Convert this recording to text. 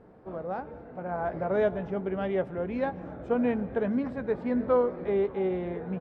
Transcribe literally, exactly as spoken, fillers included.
¿verdad? Para la red de atención primaria de Florida, son en tres mil setecientos eh, eh,